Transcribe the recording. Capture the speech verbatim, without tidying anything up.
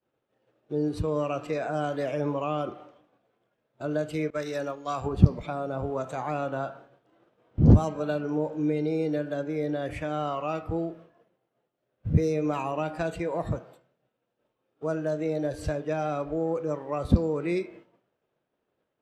من سورة آل عمران التي بين الله سبحانه وتعالى فضل المؤمنين الذين شاركوا في معركة أحد والذين استجابوا للرسول